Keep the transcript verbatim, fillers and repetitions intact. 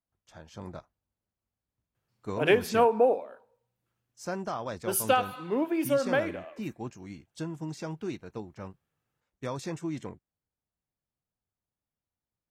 产生的。革命性。三大外交方针体现了与帝国主义针锋相对的斗争，表现出一种